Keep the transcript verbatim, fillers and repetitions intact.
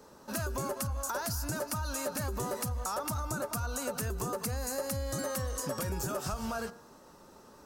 देबो आइसने पाली देबो आम हमर पाली देबो गे बंजो हमर